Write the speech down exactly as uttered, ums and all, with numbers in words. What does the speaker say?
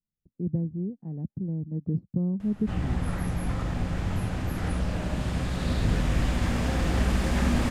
est basé à la plaine de sport de Craon.